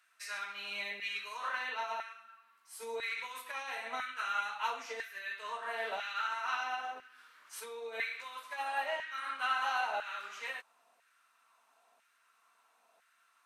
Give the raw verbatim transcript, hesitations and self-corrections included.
Sanien igorrela, zuei bozka emanda hauxe zetorrela. Zuei bozka emanda hauxe